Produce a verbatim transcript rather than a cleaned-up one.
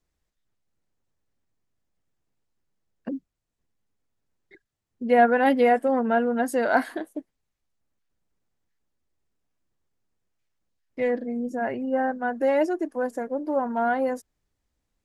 Ya apenas llega tu mamá, Luna se va. Qué risa. Y además de eso, tipo, de estar con tu mamá y así.